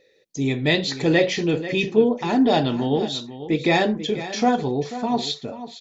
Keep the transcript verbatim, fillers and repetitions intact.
The immense collection of people and animals began to travel faster.